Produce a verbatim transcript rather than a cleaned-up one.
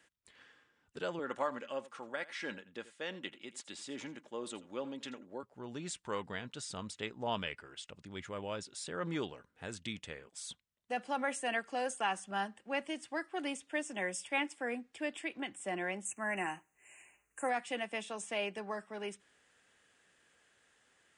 The Delaware Department of Correction defended its decision to close a Wilmington work release program to some state lawmakers. W H Y Y's Sarah Mueller has details. The Plummer Center closed last month, with its work release prisoners transferring to a treatment center in Smyrna. Correction officials say the work release